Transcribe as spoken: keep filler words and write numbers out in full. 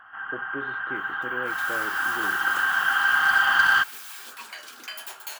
ポップスステージ、それは一体どうですか？